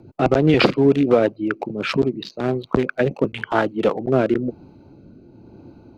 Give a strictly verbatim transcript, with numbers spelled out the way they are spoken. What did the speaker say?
abanyeshuri bagiye ku mashuri bisanzwe ariko ntihagira umwarimu